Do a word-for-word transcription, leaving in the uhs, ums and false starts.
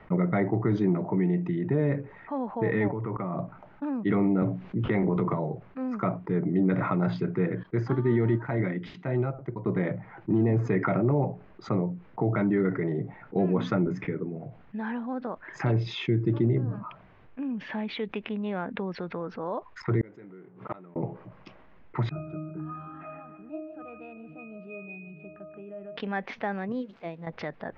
のが外国人のコミュニティで、ほうほうほうで英語とか、うん、いろんな言語とかを使ってみんなで話してて、でそれでより海外行きたいなってことでにねん生からのその交換留学に応募したんですけれども、うん、なるほど。最終的には、うんうん、最終的にはどうぞどうぞ。それが全部あのポシャッと、ね、それでにせんにじゅうねんにせっかくいろいろ決まってたのにみたいになっちゃった。